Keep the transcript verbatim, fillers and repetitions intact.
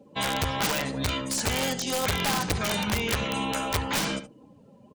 when you turned your back on me.